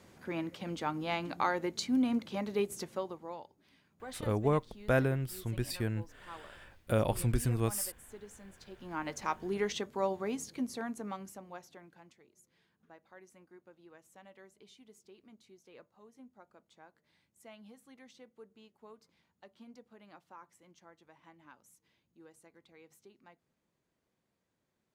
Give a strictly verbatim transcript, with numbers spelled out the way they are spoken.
Korean Kim Jong-yang are the two named candidates to fill the role. Uh, work balance, so ein bisschen, äh, auch so ein bisschen sowas. Taking on a top leadership role raised concerns among some Western countries. A bipartisan group of U S senators issued a statement Tuesday opposing Prokopchuk, saying his leadership would be, quote, akin to putting a fox in charge of a hen house. U S Secretary of State Mike